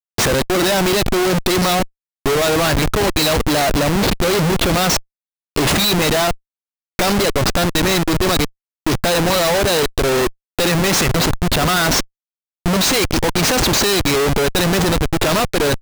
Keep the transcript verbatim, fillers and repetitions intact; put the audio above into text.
se recuerde, ah, mirá qué buen tema de Bad Bunny. Es como que la, la, la música hoy es mucho más efímera, cambia constantemente. Un tema que está de moda ahora, dentro de tres meses no se escucha más. No sé, o quizás sucede que dentro de tres meses no se escucha más, pero dentro